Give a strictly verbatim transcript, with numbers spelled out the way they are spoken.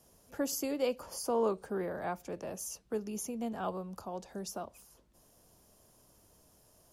Pursued a solo career after this, releasing an album called "Herself".